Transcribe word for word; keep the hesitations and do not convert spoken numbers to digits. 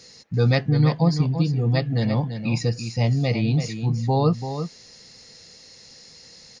Domagnuno or simply Domagnuno is a San Marinese football